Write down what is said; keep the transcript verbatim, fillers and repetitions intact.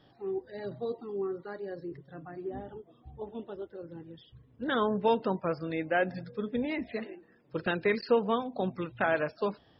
voltam às áreas em que trabalharam ou vão para as outras áreas? Não, voltam para as unidades de proveniência. Sim. Portanto, eles só vão completar a sua